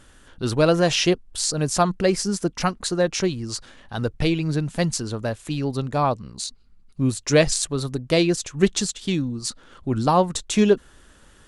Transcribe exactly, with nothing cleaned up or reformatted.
as well as their ships, and in some places the trunks of their trees, and the palings and fences of their fields and gardens, whose dress was of the gayest, richest hues, who loved tulip